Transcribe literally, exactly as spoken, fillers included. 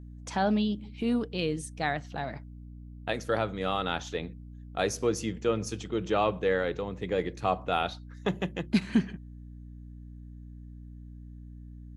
Tell me, who is Gareth Flower? Thanks for having me on, Aisling. I suppose you've done such a good job there. I don't think I could top that.